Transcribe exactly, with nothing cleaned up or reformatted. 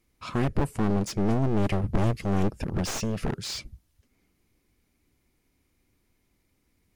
high-performance millimeter wavelength receivers.